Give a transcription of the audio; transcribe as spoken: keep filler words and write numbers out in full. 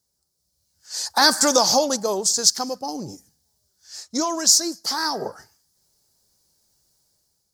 After the Holy Ghost has come upon you, you'll receive power.